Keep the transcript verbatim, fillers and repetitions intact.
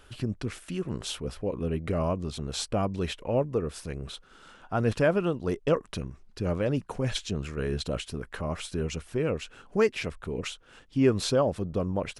interference with what they regard as an established order of things, and it evidently irked him to have any questions raised as to the Carstairs affairs, which, of course, he himself had done much